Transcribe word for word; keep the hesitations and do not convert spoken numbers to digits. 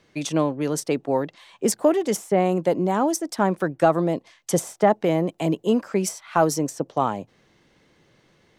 Regional Real Estate Board, is quoted as saying that now is the time for government to step in and increase housing supply.